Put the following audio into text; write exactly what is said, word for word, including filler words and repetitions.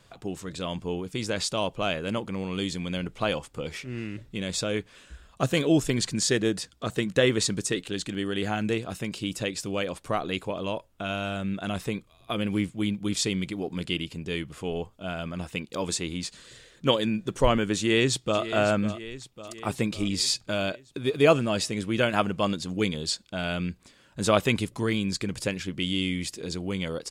Paul, for example, if he's their star player, they're not going to want to lose him when they're in a playoff push. Mm. You know, so I think all things considered, I think Davis in particular is going to be really handy. I think he takes the weight off Pratley quite a lot, um, and I think, I mean, we've we, we've seen what McGeady can do before, um, and I think obviously he's not in the prime of his years, but um, years, but I think he's. Uh, the, the other nice thing is we don't have an abundance of wingers. Um, And so I think if Green's going to potentially be used as a winger at